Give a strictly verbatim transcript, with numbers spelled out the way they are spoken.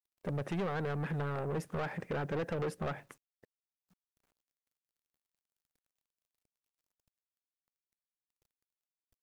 طب ما تيجي معانا يا عم، احنا ناقصنا واحد كده، تلاتة وناقصنا واحد.